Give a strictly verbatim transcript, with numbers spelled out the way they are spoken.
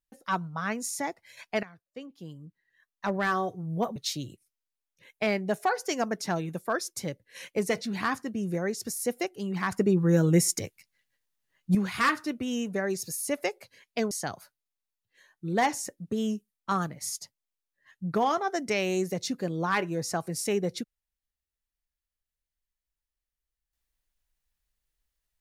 our mindset and our thinking around what we achieve. And the first thing I'm going to tell you, the first tip is that you have to be very specific and you have to be realistic. You have to be very specific in yourself. Let's be honest. Gone are the days that you can lie to yourself and say that you